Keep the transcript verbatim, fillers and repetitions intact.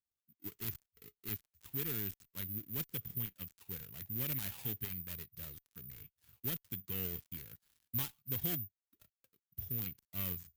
if if Twitter's like, what's the point of Twitter? Like, what am I hoping that it does for me? What's the goal here? My the whole point of